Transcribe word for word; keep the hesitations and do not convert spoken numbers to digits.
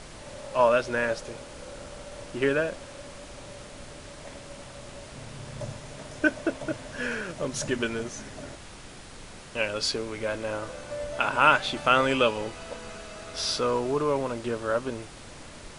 Oh, that's nasty. You hear that? I'm skipping this. Alright, let's see what we got now. Aha, she finally leveled. So, what do I want to give her? I've been